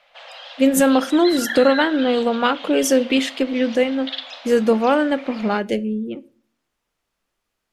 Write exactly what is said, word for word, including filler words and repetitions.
Він замахнувсь здоровенною ломакою завбільшки в людину й задоволено погладив її.